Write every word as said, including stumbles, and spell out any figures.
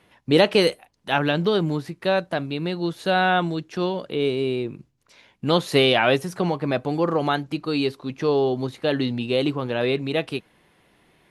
Mira que hablando de música, también me gusta mucho, eh, no sé, a veces como que me pongo romántico y escucho música de Luis Miguel y Juan Gabriel. Mira que